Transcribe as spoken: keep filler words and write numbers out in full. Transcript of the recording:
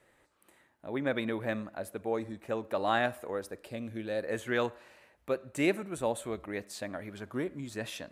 Uh, we maybe know him as the boy who killed Goliath or as the king who led Israel, but David was also a great singer. He was a great musician.